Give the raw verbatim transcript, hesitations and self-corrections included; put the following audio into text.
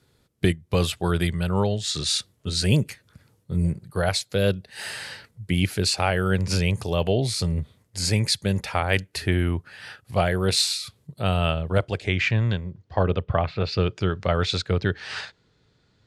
big buzzworthy minerals is zinc. And grass-fed beef is higher in zinc levels, and zinc's been tied to virus uh, replication and part of the process that the viruses go through.